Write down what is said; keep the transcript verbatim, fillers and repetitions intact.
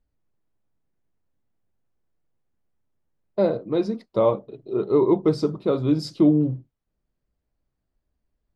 É, mas é que tá. Eu, eu percebo que às vezes que eu